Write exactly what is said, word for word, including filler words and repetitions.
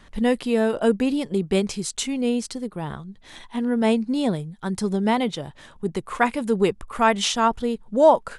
Pinocchio obediently bent his two knees to the ground and remained kneeling until the manager, with the crack of the whip, cried sharply, "Walk!"